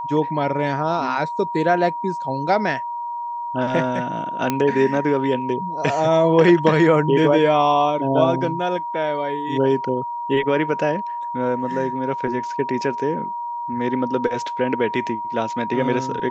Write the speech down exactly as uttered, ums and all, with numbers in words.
Joke मार रहे हैं, हाँ आज तो तेरा लेग पीस खाऊंगा मैं। हाँ, अंडे देना तू अभी अंडे। आ, वही भाई एक अंडे बार, दे यार, बहुत हाँ, गंदा लगता है भाई। वही तो। एक बार ही पता है, अ, मतलब एक मेरा फिजिक्स के टीचर थे, मेरी मतलब बेस्ट फ्रेंड बैठी थी क्लास में, ठीक है, मेरे स- हम्म